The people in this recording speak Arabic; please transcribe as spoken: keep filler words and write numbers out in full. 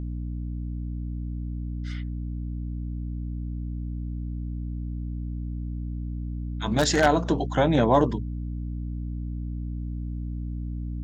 طب ماشي، ايه علاقته باوكرانيا برضه؟